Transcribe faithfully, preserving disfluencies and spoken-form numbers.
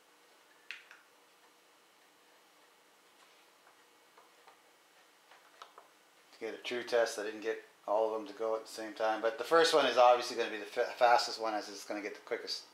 To get a true test, I didn't get all of them to go at the same time, but the first one is obviously going to be the fastest one, as it's going to get the quickest